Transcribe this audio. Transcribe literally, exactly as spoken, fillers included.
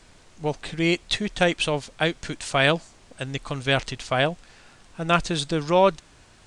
will create two types of output file in the converted file, and that is the R O D